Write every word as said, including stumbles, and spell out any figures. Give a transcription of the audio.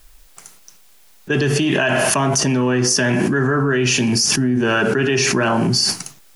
The defeat at Fontenoy sent reverberations through the British realms.